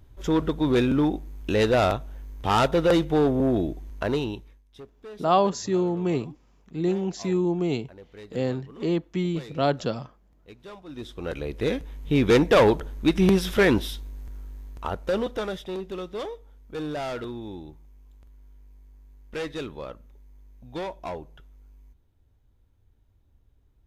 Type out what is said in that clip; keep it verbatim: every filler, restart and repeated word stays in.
చోటుకు వెళ్ళు లేదా పాతదైపోవు అని చెప్పే Lau Siu Mei, Ling Siu Mei and A P Raja. Example తీసుకున్నట్లయితే he went out with his friends. అతను తన స్నేహితులతో వెళ్ళాడు. Phrasal verb go out.